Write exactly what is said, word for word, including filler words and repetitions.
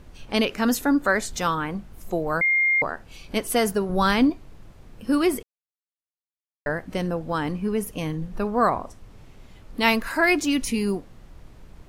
And it comes from First John four four. It says, the one who is greater than the one who is in the world. Now, I encourage you to